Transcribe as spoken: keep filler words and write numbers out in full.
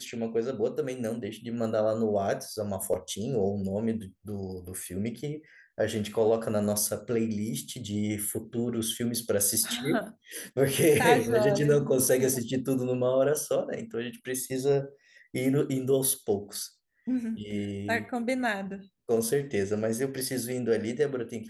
assistir uma coisa boa, também não deixe de mandar lá no WhatsApp uma fotinho ou o nome do, do, do filme que a gente coloca na nossa playlist de futuros filmes para assistir, porque Tá a gente joia. não consegue assistir tudo numa hora só, né? Então a gente precisa ir indo aos poucos. Tá E combinado. com certeza, mas eu preciso indo ali, Débora, eu tenho que